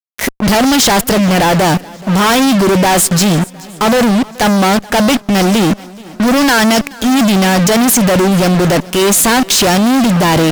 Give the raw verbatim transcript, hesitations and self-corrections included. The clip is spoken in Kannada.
ಧರ್ಮಶಾಸ್ತ್ರಜ್ಞರಾದ ಭಾಯಿ ಗುರುದಾಸ್ ಜಿ ಅವರು ತಮ್ಮ ಕಬಿಟ್ನಲ್ಲಿ ಗುರುನಾನಕ್ ಈ ದಿನ ಜನಿಸಿದರು ಎಂಬುದಕ್ಕೆ ಸಾಕ್ಷ್ಯ ನೀಡಿದ್ದಾರೆ.